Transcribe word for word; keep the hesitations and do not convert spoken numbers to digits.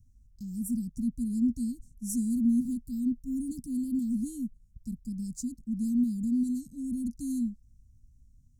आज रात्रीपर्यंत जर मी हे काम पूर्ण केलं नाही तर कदाचित उद्या मॅडम मला ओरडतील.